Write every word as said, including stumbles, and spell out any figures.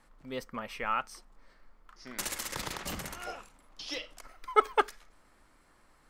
missed my shots. Hmm. Shit!